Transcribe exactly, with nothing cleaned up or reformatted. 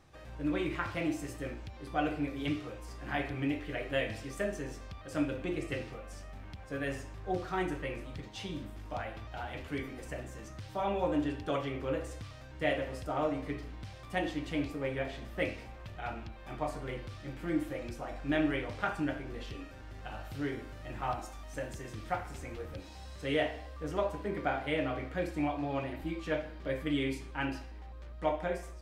then the way you hack any system is by looking at the inputs and how you can manipulate those. Your sensors are some of the biggest inputs. So there's all kinds of things that you could achieve by uh, improving the sensors. Far more than just dodging bullets, Daredevil style, you could potentially change the way you actually think um, and possibly improve things like memory or pattern recognition uh, through enhanced sensors and practicing with them. So yeah, there's a lot to think about here, and I'll be posting a lot more in the future, both videos and blog posts.